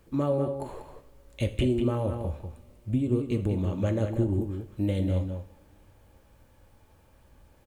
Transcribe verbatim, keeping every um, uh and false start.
maok e piny maoko biro e boma ma Nakuru neno